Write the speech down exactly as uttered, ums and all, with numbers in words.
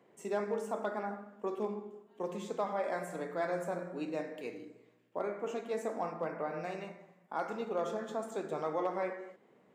শ্রীরামপুর ছাপাখানা প্রথম প্রতিষ্ঠিত হয় অ্যান্সার হবে কোয়ার অ্যান্সার উইলিয়াম ক্যারি। পরের প্রশ্ন কি আছে ওয়ান পয়েন্ট ওয়ান নাইনে আধুনিক রসায়ন শাস্ত্রের জনক বলা হয়